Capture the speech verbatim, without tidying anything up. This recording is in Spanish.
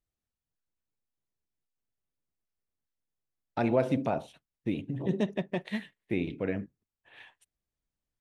Algo así pasa, sí. Sí, por ejemplo.